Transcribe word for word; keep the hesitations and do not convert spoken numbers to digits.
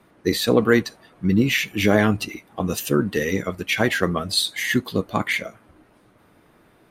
They celebrate Manish Jayanti on the third day of the Chaitra month's Shukla Paksha.